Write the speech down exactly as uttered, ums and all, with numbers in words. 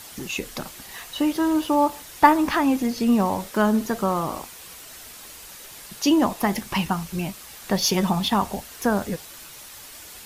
止血的。所以就是说，单看一支精油跟这个精油在这个配方里面的协同效果，这有